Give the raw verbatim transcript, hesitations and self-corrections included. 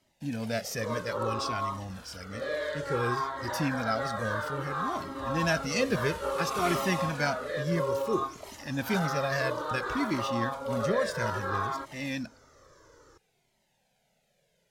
you know, that segment, that one shining moment segment, because the team that I was going for had won. And then at the end of it, I started thinking about the year before and the feelings that I had that previous year when Georgetown had lost. And